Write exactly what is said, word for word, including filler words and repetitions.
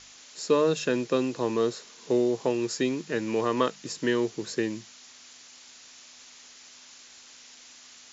Sir Shenton Thomas, Ho Hong Sing and Mohamed Ismail Hussain.